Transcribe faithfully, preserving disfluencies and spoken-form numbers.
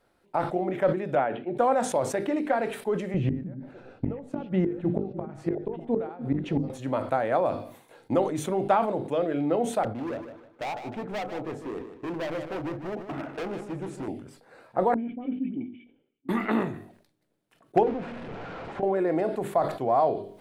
a comunicabilidade. Então, olha só, se aquele cara que ficou de vigília não sabia que o comparsa ia torturar a vítima antes de matar ela, não, isso não estava no plano, ele não sabia, tá? O que, que vai acontecer? Ele vai responder por homicídio simples. Agora, a gente fala o seguinte, quando for um elemento factual,